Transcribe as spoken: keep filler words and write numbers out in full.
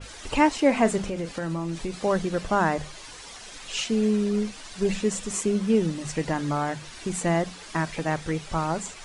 The cashier hesitated for a moment before he replied. "She wishes to see you, Mister Dunbar," he said, after that brief pause.